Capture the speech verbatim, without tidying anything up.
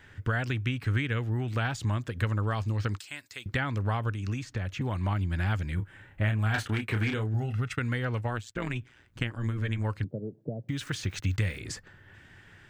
Bradley B. Cavito ruled last month that Governor Ralph Northam can't take down the Robert E. Lee statue on Monument Avenue. And last week, Cavito ruled Richmond Mayor LeVar Stoney can't remove any more Confederate statues for sixty days.